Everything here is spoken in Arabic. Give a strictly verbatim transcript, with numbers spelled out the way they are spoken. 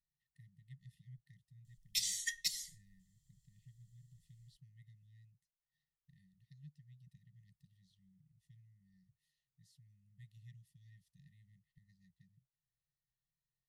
كانت بتجيب افلام الكرتون دي كلها. كنت بحب برضه فيلم اسمه ميجا مايند، لحد دلوقتي بيجي تقريبا على التلفزيون، وفيلم اسمه بيجي هيرو فايف تقريبا، حاجة زي كده.